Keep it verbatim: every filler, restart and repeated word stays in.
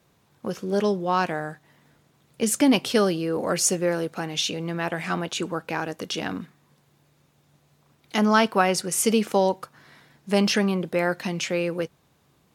with little water is going to kill you or severely punish you, no matter how much you work out at the gym. And likewise with city folk venturing into bear country with